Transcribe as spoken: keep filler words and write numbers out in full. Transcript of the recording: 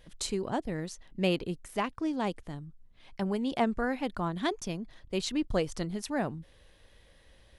Two others made exactly like them, and when the emperor had gone hunting, they should be placed in his room.